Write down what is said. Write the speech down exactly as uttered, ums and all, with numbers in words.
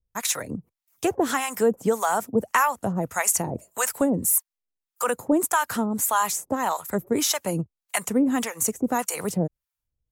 manufacturing. Get the high-end goods you'll love without the high price tag with Quince. Go to quince.com slash style for free shipping and three sixty-five day return.